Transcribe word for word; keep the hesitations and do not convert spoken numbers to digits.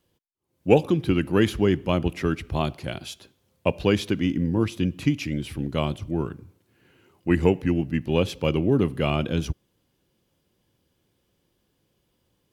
Welcome to the Graceway Bible Church podcast, a place to be immersed in teachings from God's Word. We hope you will be blessed by the Word of God as